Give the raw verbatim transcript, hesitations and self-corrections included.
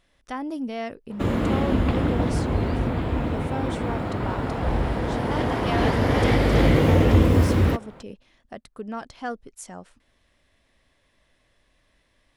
Standing there in her tall, vigorous youth, her furs wrapped about her, she had the air of a dead and poverty that could not help itself.